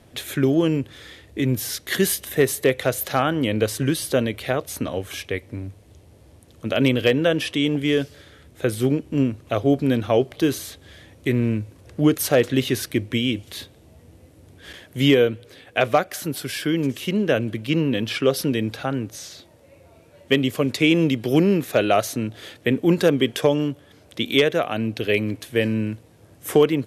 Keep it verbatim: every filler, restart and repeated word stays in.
flohen ins Christfest der Kastanien, das lüsterne Kerzen aufstecken. Und an den Rändern stehen wir, versunken, erhobenen Hauptes, in urzeitliches Gebet. Wir, erwachsen zu schönen Kindern, beginnen entschlossen den Tanz. Wenn die Fontänen die Brunnen verlassen, wenn unterm Beton die Erde andrängt, wenn vor den